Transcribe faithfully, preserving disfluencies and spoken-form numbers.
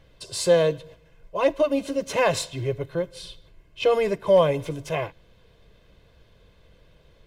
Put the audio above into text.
said, "Why put me to the test, you hypocrites? Show me the coin for the tax."